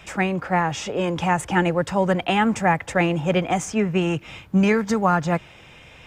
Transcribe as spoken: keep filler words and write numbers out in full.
Train crash in Cass County. We're told an Amtrak train hit an S U V near Dowagiac.